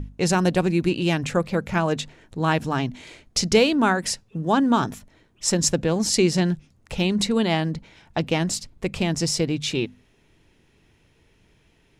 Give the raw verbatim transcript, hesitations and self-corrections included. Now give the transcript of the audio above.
is on the W B E N Trocaire College Live Line. Today marks one month since the Bills season came to an end against the Kansas City Chiefs.